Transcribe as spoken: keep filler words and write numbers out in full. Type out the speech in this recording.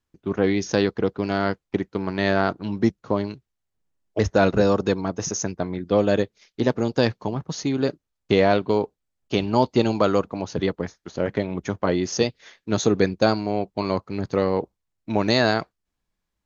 Tú revisas, yo creo que una criptomoneda, un Bitcoin, está alrededor de más de sesenta mil dólares. Y la pregunta es, ¿cómo es posible que algo que no tiene un valor como sería, pues, tú sabes que en muchos países nos solventamos con lo- nuestra moneda